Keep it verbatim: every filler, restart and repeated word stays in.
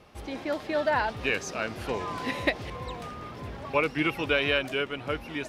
Do you feel filled up? Yes, I'm full. What a beautiful day here in Durban. Hopefully a